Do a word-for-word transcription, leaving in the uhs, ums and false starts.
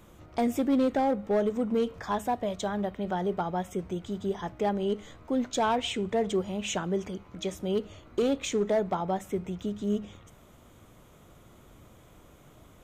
NCP नेता और बॉलीवुड में खासा पहचान रखने वाले बाबा सिद्दीकी की हत्या में कुल चार शूटर जो हैं शामिल थे, जिसमें एक शूटर बाबा सिद्दीकी की